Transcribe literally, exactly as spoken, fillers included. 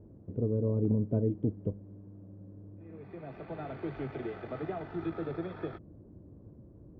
proverò a rimontare il tutto. Insieme a Saponara, questo è il tridente, ma vediamo più dettagliatamente.